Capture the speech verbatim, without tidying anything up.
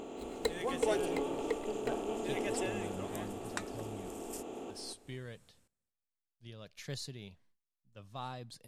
The spirit, the electricity, the vibes